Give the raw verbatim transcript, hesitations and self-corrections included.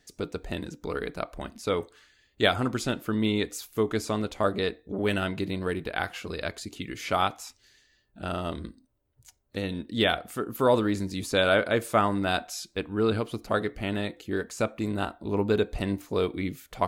but the pen is blurry at that point. So yeah, one hundred percent for me, it's focus on the target when I'm getting ready to actually execute a shot. Um, and yeah, for, for all the reasons you said, I, I found that it really helps with target panic. You're accepting that little bit of pen float we've talked